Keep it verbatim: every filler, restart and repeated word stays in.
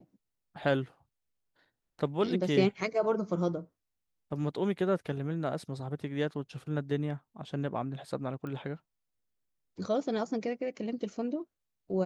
حلو. طب بقول لك بس يعني ايه، حاجة برضه فرهضة. طب ما تقومي كده تكلمي لنا اسم صاحبتك ديت وتشوف لنا الدنيا عشان نبقى عاملين حسابنا على كل حاجه. خلاص، انا اصلا كده كده كلمت الفندق